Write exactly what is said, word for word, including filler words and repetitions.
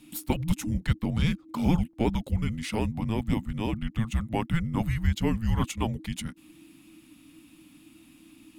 સ્તબ્ધ છું કે તમે કાર ઉત્પાદકોને નિશાન બનાવ્યા વિના ડિટર્જન્ટ માટે નવી વેચાણ વ્યૂહરચના મૂકી છે.